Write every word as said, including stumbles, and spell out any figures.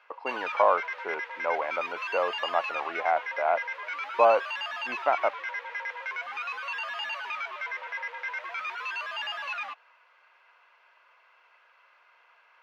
or cleaning your car to no end on this show, so I'm not going to rehash that. But we found... Uh,